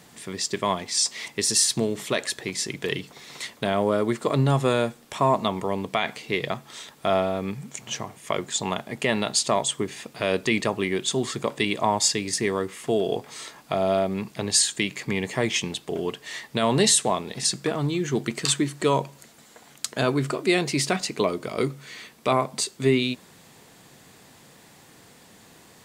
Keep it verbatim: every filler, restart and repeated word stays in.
for this device is this small Flex P C B. Now uh, we've got another part number on the back here. Um, try and focus on that. Again, that starts with uh, D W. It's also got the R C zero four. Um, and this is the communications board. Now on this one it's a bit unusual because we've got uh, we've got the anti-static logo, but the